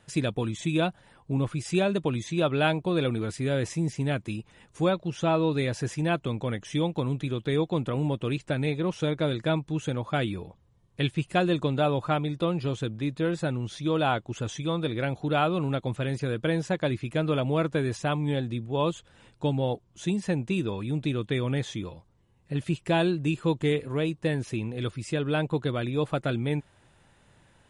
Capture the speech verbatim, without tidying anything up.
Si la policía, un oficial de policía blanco de la Universidad de Cincinnati, fue acusado de asesinato en conexión con un tiroteo contra un motorista negro cerca del campus en Ohio. El fiscal del condado Hamilton, Joseph Dieters, anunció la acusación del gran jurado en una conferencia de prensa, calificando la muerte de Samuel DuBois como sin sentido y un tiroteo necio. El fiscal dijo que Ray Tenzin, el oficial blanco que valió fatalmente